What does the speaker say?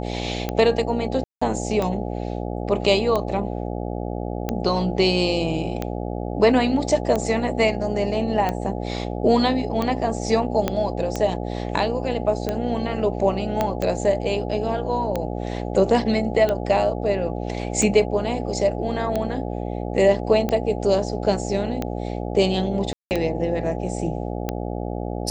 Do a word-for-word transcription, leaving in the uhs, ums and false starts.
Pero te comento esta canción porque hay otra donde, bueno, hay muchas canciones de él donde él enlaza una, vi- una canción con otra, o sea, algo que le pasó en una lo pone en otra, o sea, es, es algo totalmente alocado, pero si te pones a escuchar una a una, te das cuenta que todas sus canciones tenían mucho que ver, de verdad que sí.